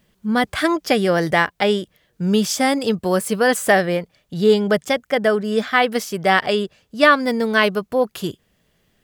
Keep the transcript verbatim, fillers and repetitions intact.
ꯃꯊꯪ ꯆꯌꯣꯜꯗ ꯑꯩ ꯃꯤꯁꯟ ꯏꯝꯄꯣꯁꯤꯕꯜ ꯁꯚꯦꯟ ꯌꯦꯡꯕ ꯆꯠꯀꯗꯧꯔꯤ ꯍꯥꯏꯕꯁꯤꯗ ꯑꯩ ꯌꯥꯝꯅ ꯅꯨꯡꯉꯥꯏꯕ ꯄꯣꯛꯈꯤ ꯫